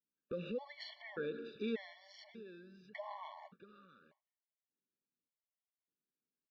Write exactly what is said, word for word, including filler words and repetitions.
The Holy Spirit is, is God. God.